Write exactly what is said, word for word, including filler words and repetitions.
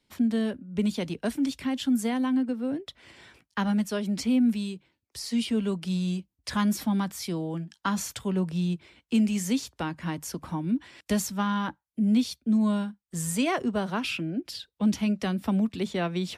bin ich ja die Öffentlichkeit schon sehr lange gewöhnt. Aber mit solchen Themen wie Psychologie, Transformation, Astrologie in die Sichtbarkeit zu kommen, das war nicht nur sehr überraschend und hängt dann vermutlich ja, wie ich